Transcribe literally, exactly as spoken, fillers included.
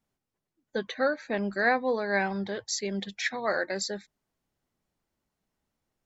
The turf and gravel around it seemed charred as if